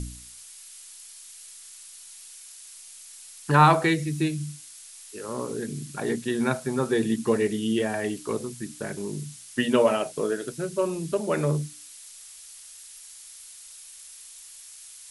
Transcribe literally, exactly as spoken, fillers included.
Ah, ok, sí, sí. Yo, en- hay aquí unas tiendas de licorería y cosas y están vino barato. De, son, son buenos.